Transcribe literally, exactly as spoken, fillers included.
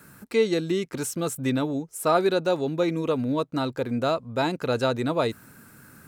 ಯುಕೆಯಲ್ಲಿ Christmas ದಿನವು ಸಾವಿರದ ಒಂಬೈನೂರ ಮೂವತ್ನಾಲ್ಕರಿಂದ ಬ್ಯಾಂಕ್ ರಜಾದಿನವಾಯಿತು.